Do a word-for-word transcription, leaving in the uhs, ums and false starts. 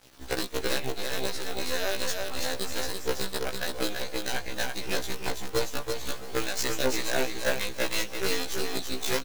con la sensación de